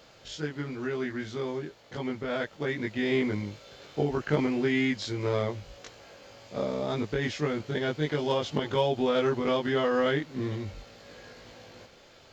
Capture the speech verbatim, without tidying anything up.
they've been really resilient, coming back late in the game and overcoming leads. And uh, uh, on the base run thing, I think I lost my gallbladder, but I'll be all right. And